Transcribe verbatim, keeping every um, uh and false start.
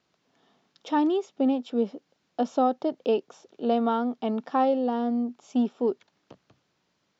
Chinese Spinach with Assorted Eggs Lemang and Kai Lan Seafood